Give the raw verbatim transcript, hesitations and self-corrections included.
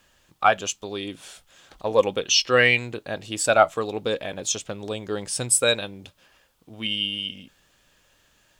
I just believe, a little bit strained, and he sat out for a little bit, and it's just been lingering since then, and we